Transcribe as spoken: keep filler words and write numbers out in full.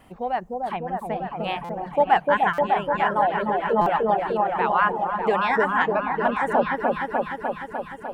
พวกแบบพวกไขมันแฝงไงพวกแบบอาหารอะไรอย่างเงี้ยเราไม่รู้เราอยากกินแบบว่าเดี๋ยวนี้อาหารแบบมันผสมผสมผสมผสมผสมผสม